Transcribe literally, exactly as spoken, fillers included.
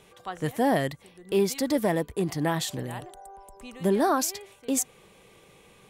The third is to develop internationally. The last is